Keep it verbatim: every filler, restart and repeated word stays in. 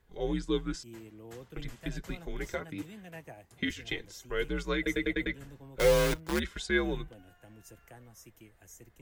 always love this. Would you physically own a copy? Here's your chance, right? There's like, uh, three for sale on the